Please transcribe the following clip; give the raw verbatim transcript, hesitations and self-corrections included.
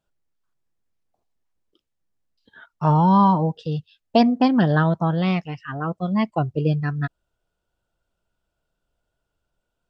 อ๋อโอเคเป็นเป็นเหมือนเราตอนแรกเลยค่ะเราตอนแรกก่อนไปเรียนดำน้